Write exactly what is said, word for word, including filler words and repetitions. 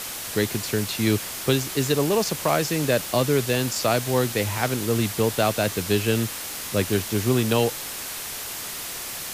great concern to you. But is, is it a little surprising that other than Cyborg, they haven't really built out that division? Like there's there's really no